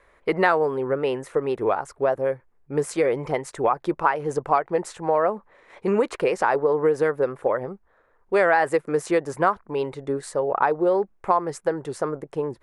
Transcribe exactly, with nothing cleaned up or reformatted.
It now only remains for me to ask whether Monsieur intends to occupy his apartments tomorrow, in which case I will reserve them for him, whereas if Monsieur does not mean to do so, I will promise them to some of the king's